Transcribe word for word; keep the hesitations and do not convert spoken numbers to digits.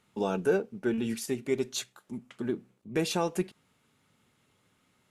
vardı. Böyle yüksek bir yere çık böyle beş altı